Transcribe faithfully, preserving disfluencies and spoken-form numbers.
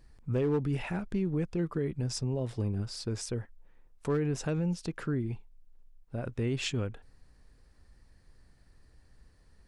They will be happy with their greatness and loveliness, sister, for it is heaven's decree that they should.